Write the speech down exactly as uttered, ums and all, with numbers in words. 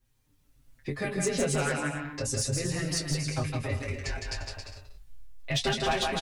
Wir können sicher sagen, dass es Wilhelms Blick auf die Welt hat. Er stand beispielsweise